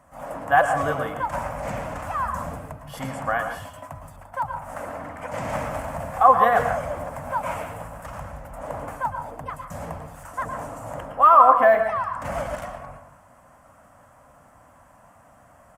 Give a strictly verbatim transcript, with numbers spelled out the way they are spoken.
That's Lily. She's French. Oh, damn. Wow, okay.